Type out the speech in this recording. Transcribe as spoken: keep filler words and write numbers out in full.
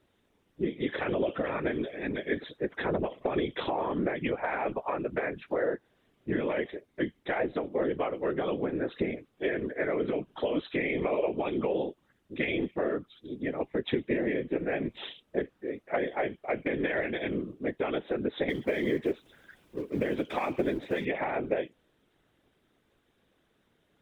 you, you kind of look around and, and it's it's kind of a funny calm that you have on the bench where you're like, guys, don't worry about it. We're going to win this game. And, and it was a close game, a one-goal game for, you know, for two periods. And then it, it, I, I, I've been there, and, and McDonough said the same thing. It just, there's a confidence that you have that